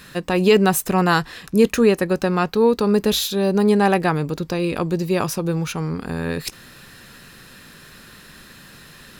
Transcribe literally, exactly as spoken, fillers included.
ta jedna strona nie czuje tego tematu, to my też no, nie nalegamy, bo tutaj obydwie osoby muszą y,